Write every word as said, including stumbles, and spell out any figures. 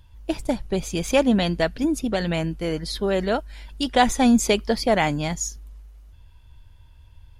Esta especie se alimenta principalmente del suelo y caza insectos y arañas.